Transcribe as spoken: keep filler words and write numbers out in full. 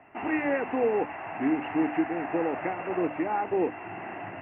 Prieto. E o chute bem colocado do Thiago.